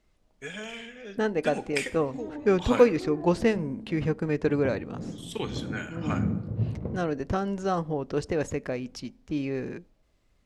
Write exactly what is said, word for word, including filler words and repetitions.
えー、なんでかっていうでも結と、構、いやはい。高いですよ。ごせんきゅうひゃくメートルぐらいあります。そうですよね。うはい。ん。なので、丹山峰としては世界一っていう